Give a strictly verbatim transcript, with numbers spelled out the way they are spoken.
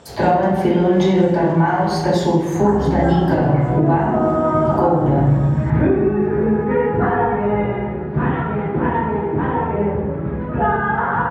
Es troben filons hidrotermals de sulfurs de níquel, cobalt i coure.